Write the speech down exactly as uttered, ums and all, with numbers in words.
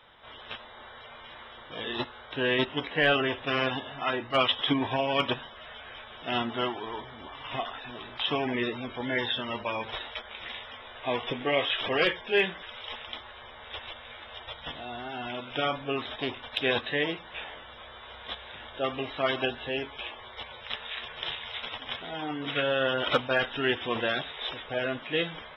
It, uh, it would tell if uh, I brushed too hard and uh, show me information about how to brush correctly. Uh, double stick uh, tape, double-sided tape, and uh, a battery for that apparently.